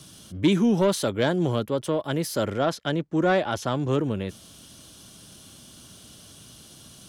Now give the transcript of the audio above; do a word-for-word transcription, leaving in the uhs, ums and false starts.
बिहू हो सगळ्यांत म्हत्वाचो आनी सर्रास आनी पुराय आसामभर मनयतात.